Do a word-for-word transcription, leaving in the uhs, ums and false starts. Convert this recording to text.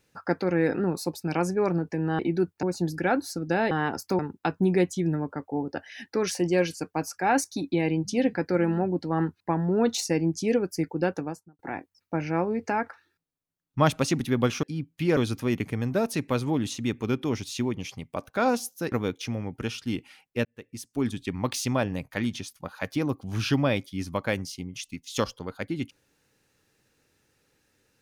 которые, ну, собственно, развернуты на, идут восемьдесят градусов, да, на сто от негативного какого-то, тоже содержатся подсказки и ориентиры, которые могут вам помочь сориентироваться и куда-то вас направить. Пожалуй, так. Маш, спасибо тебе большое. И первое за твои рекомендации. Позволю себе подытожить сегодняшний подкаст. Первое, к чему мы пришли, это используйте максимальное количество хотелок, выжимайте из вакансии мечты все, что вы хотите.